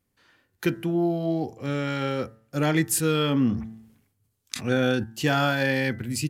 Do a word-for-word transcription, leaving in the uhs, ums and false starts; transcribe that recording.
Като е, Ралица, е, тя е преди всичко